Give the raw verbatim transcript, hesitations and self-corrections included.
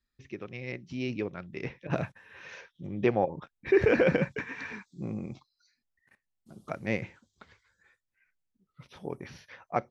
ですけどね、自営業なんで。でも、うん、なんかね、そうです。あ